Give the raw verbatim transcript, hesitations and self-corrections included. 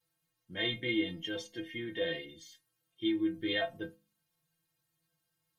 Maybe in just a few days he would be at the